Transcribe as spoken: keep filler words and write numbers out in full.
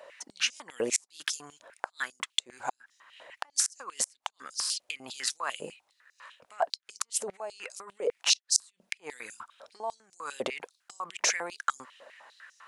generally speaking, kind to her, and so is Sir Thomas in his way. But it is the way of a rich, superior, long-worded, arbitrary uncle.